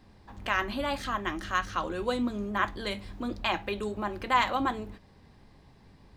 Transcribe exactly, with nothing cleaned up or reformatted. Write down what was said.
การให้ได้คาหนังคาเขาเลยเว้ยมึงนัดเลยมึงแอบไปดูมันก็ได้ว่ามัน